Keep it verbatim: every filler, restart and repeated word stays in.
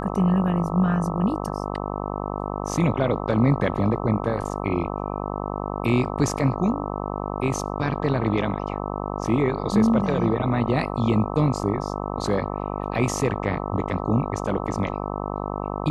a tener lugares más bonitos. Sí, no, claro, totalmente. Al final de cuentas, eh, eh, pues Cancún es parte de la Riviera Maya, ¿sí? O sea, es parte de la Riviera Maya y entonces, o sea, ahí cerca de Cancún está lo que es Mérida.